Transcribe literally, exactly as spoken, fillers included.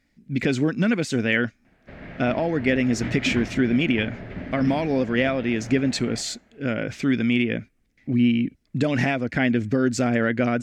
because we're none of us are there. Uh, all we're getting is a picture through the media. Our model of reality is given to us uh, through the media. We don't have a kind of bird's eye or a God's